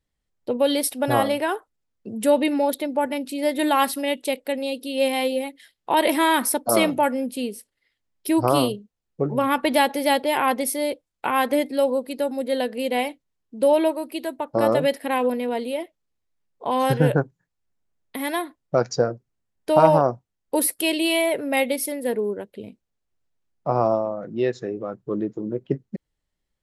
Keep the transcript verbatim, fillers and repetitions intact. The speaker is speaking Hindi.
तो वो लिस्ट बना हाँ। लेगा, जो भी मोस्ट इम्पोर्टेंट चीज है जो लास्ट मिनट चेक करनी है कि ये है ये है। और हाँ, सबसे हाँ। इम्पोर्टेंट चीज, क्योंकि हाँ। बोलो। वहां पे जाते जाते आधे से आधे लोगों की तो मुझे लग ही रहा है, दो लोगों की तो पक्का हाँ। तबीयत खराब होने वाली है। और है ना, अच्छा। तो हाँ हाँ। उसके लिए मेडिसिन जरूर रख लें। हाँ, ये सही बात बोली तुमने। कितनी